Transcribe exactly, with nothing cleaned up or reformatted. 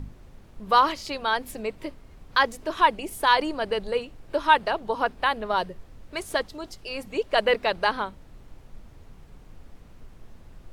ਵਾਹ ਸ੍ਰੀਮਾਨ ਸਮਿਥ, ਅੱਜ ਤੁਹਾਡੀ ਸਾਰੀ ਮਦਦ ਲਈ ਤੁਹਾਡਾ ਬਹੁਤ ਧੰਨਵਾਦ। ਮੈਂ ਸੱਚਮੁੱਚ ਇਸ ਦੀ ਕਦਰ ਕਰਦਾ ਹਾਂ।